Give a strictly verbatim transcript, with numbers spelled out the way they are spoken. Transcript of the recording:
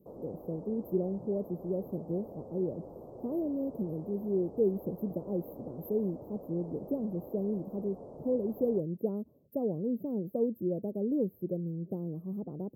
首都吉隆坡其实有很多华人，华人呢可能就是对于手机比较爱惜吧，所以他觉得有这样的生意，他就偷了一些文章，在网络上搜集了大概六十个名单，然后他把它